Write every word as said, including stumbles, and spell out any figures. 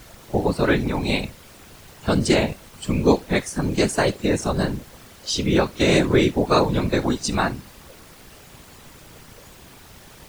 보고서를 인용해 현재 중국 백삼 개 사이트에서는 십이억 개의 웨이보가 운영되고 있지만